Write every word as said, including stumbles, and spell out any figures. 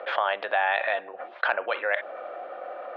find that and kind of what your